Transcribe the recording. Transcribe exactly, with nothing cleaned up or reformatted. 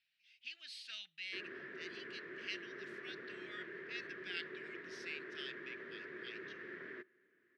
He was so big that he could handle the front door and the back door at the same time, Big Mike, mind you.